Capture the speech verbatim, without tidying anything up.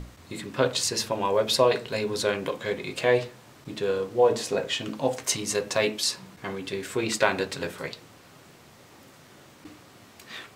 You can purchase this from our website, labelzone dot co dot U K. We do a wide selection of the T Z tapes and we do free standard delivery.